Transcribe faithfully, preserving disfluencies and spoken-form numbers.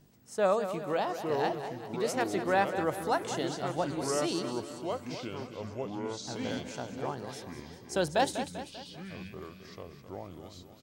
So if you graph that, you just have to graph the reflection of what you see. The reflection of what you see. I have a better shot at drawing this. So as best you can.